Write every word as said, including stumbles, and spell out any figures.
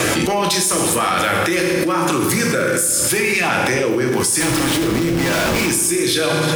Pode salvar até quatro vidas. Venha até o Hemocentro de Olímpia e seja um